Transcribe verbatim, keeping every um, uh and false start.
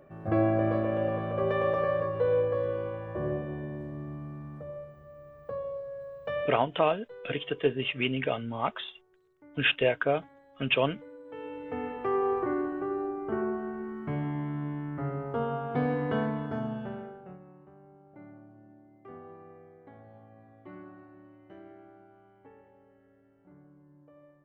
Braunthal richtete sich weniger an Marx und stärker an John